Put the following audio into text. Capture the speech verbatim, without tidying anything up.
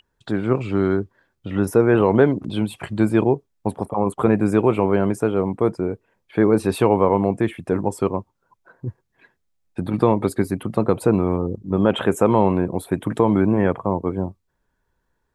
Je te jure, je, je le savais. Genre, même, je me suis pris deux zéro. On se, pre- enfin, on se prenait deux zéro. J'ai envoyé un message à mon pote. euh, je fais, ouais, c'est sûr, on va remonter. Je suis tellement serein. C'est tout le temps, parce que c'est tout le temps comme ça. Nos, nos matchs récemment, on est, on se fait tout le temps mener et après, on revient.